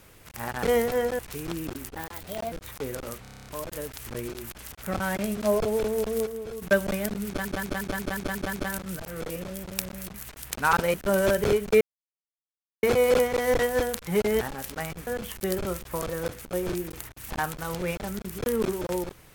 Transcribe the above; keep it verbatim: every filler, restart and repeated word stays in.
Happy my head still for the tree, crying, oh, the wind down, down, down, down, down, down, down the rain. Now they could it give his Atlantis still for the tree, and the wind blew over.